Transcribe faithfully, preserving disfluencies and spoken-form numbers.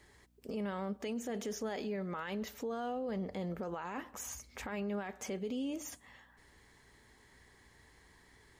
you know, things that just let your mind flow and, and relax, trying new activities.